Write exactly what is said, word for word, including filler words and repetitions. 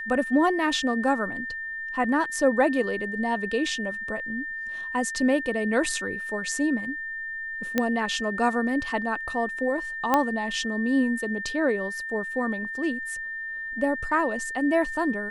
But if one national government had not so regulated the navigation of Britain as to make it a nursery for seamen, if one national government had not called forth all the national means and materials for forming fleets, their prowess and their thunder